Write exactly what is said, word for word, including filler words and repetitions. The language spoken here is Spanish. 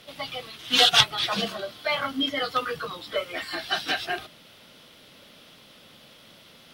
Es el que me inspira para cantarles a los perros míseros hombres como ustedes.